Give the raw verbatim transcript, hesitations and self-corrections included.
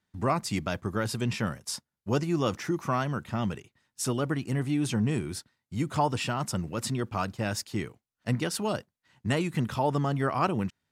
Brought to you by Progressive Insurance. Whether you love true crime or comedy, celebrity interviews or news, you call the shots on what's in your podcast queue. And guess what? Now you can call them on your auto insurance.